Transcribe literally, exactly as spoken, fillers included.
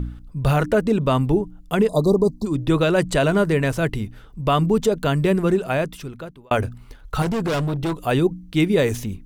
भारतातील बांबू आणि अगरबत्ती उद्योगाला चालना देण्यासाठी बांबूच्या कांड्यांवरील आयात शुल्कात वाढ, खादी ग्रामोद्योग आयोग केवीआयसी